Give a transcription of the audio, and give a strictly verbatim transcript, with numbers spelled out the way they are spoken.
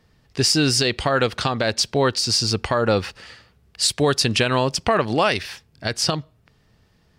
This is a part of combat sports. This is a part of sports in general. It's a part of life. At some